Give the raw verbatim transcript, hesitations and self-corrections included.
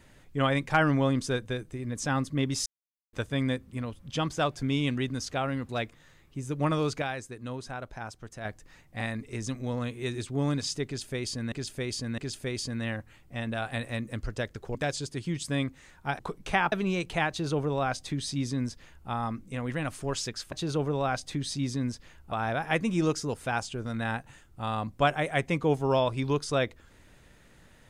you know, I think Kyren Williams, that, that, and it sounds maybe the thing that, you know, jumps out to me and reading the scouting report, like, he's the, one of those guys that knows how to pass protect and isn't willing is willing to stick his face in his face in his face in there and uh, and, and and protect the quarterback. That's just a huge thing. Uh, Cap seventy-eight catches over the last two seasons. Um, you know, we ran a four six catches over the last two seasons. Uh, I, I think he looks a little faster than that. Um, but I, I think overall he looks like